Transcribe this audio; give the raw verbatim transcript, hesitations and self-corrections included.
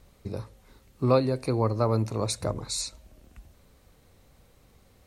l'olla que guardava entre les cames.